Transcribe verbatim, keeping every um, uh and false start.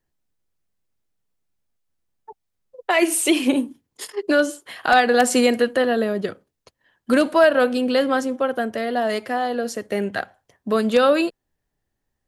Ay, sí. Nos, a ver, la siguiente te la leo yo. Grupo de rock inglés más importante de la década de los setenta. Bon Jovi,